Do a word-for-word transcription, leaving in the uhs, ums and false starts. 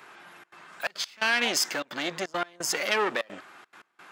A Chinese company designs airbag.